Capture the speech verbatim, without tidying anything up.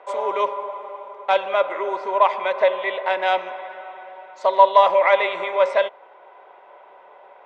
رسوله المبعوث رحمة للأنام صلى الله عليه وسلم